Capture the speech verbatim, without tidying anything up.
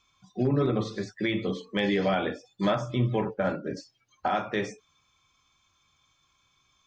Uno de los escritos medievales más importantes atestados